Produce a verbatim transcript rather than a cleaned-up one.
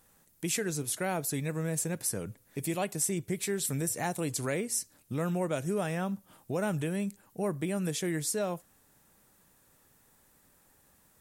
Be sure to subscribe so you never miss an episode. If you'd like to see pictures from this athlete's race, learn more about who I am, what I'm doing, or be on the show yourself,